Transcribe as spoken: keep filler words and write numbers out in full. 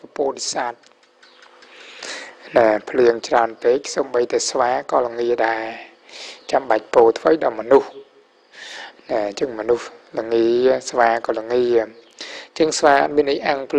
โพธิสัตว์น่ะเพลียงจานเป๊กสมบัยแต่สวะก็ลงเงียได้จำบัดโพธิไว้ดอมนุษย์น่ะจึงมนุษย์ลงเงียสวะก็ลงเงียจึงสวะมีในอัง